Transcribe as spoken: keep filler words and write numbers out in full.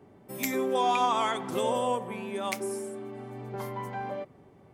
You are glorious.